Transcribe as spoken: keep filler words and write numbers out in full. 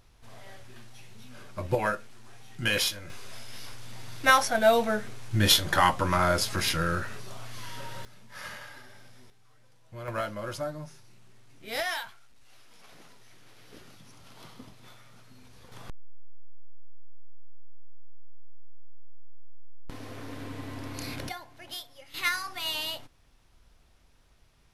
Abort mission. Mouse hunt over. Mission compromised for sure. Want to ride motorcycles? Yeah.